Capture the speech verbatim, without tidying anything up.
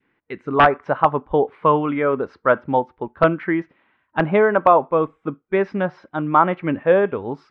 it's like to have a portfolio that spreads multiple countries, and hearing about both the business and management hurdles